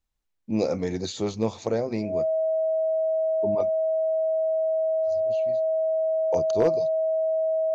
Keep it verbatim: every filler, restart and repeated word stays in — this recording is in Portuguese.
A maioria das pessoas não refere à língua. Como a... Ou todo,